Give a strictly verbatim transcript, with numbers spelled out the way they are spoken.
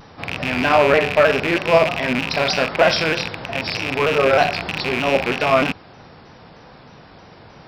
And now we're ready to fire the vehicle up and test our pressures and see where they're at so we know what we're done.